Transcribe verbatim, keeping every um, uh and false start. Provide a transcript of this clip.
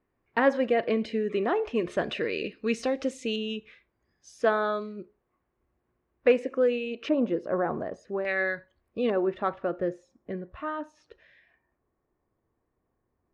As we get into the nineteenth century, we start to see some basically changes around this where, you know, we've talked about this in the past.